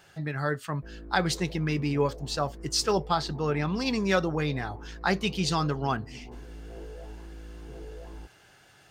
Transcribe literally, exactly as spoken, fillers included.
been heard from. I was thinking maybe he offed himself. It's still a possibility. I'm leaning the other way now. I think he's on the run.